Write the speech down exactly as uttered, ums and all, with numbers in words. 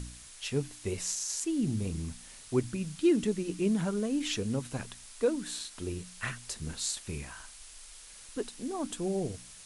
Much of this seeming would be due to the inhalation of that ghostly atmosphere. But not all.